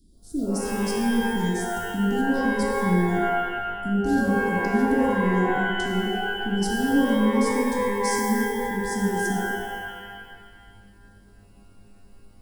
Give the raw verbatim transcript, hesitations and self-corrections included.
First was manifest, and then it was proved, and then at the end of the year or two, he was finally administered to person from C D C.